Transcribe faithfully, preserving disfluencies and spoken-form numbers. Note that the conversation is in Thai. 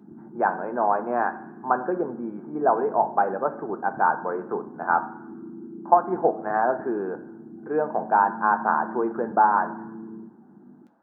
อย่างน้อยๆเนี่ยมันก็ยังดีที่เราได้ออกไปแล้วก็สูดอากาศบริสุทธิ์นะครับข้อที่หกนะฮะก็คือเรื่องของการอาสาช่วยเพื่อนบ้าน